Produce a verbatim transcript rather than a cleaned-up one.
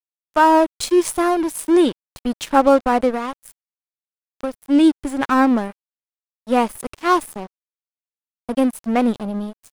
far too sound asleep to be troubled by the rats, for sleep is an armour, yes, a castle, against many enemies.